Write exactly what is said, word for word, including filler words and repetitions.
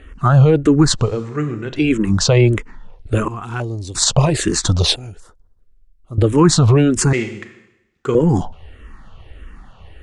I heard the whisper of Rune at evening saying, "There are islands of spices to the south," and the voice of Rune saying, "Go."